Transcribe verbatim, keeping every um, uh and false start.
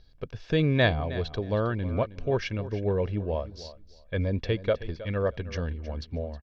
But the thing now was to learn in what portion of the world he was, and then take up his interrupted journey once more.